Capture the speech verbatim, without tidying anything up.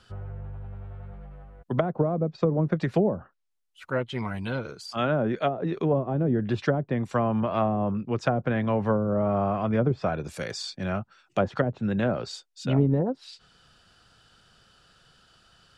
We're back, Rob, episode one fifty-four. Scratching my nose. I know. Uh, well, I know you're distracting from um, what's happening over uh, on the other side of the face, you know, by scratching the nose. So. You mean this?